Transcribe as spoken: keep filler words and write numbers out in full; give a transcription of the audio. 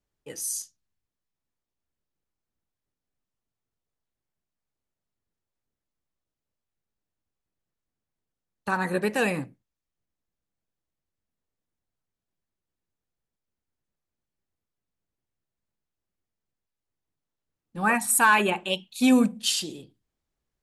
Yes. Tá na Grã-Bretanha. Não é saia, é kilt.